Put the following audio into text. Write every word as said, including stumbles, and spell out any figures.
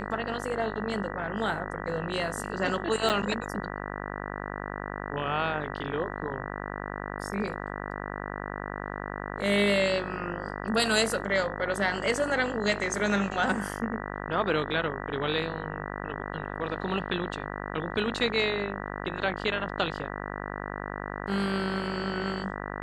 para que no siguiera durmiendo con la almohada, porque dormía así, o sea, no podía dormir. Sino... ¡Guau! ¡Qué loco! Sí. Eh, bueno, eso creo, pero o sea, eso no era un juguete, eso era una almohada. No, pero claro, pero igual es un, un recuerdo, es como los peluches. ¿Algún peluche que, que trajera nostalgia? Mm,